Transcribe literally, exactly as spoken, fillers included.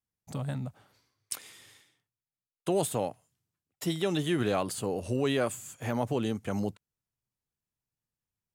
att hända. Då så. tionde juli alltså. H I F hemma på Olympia mot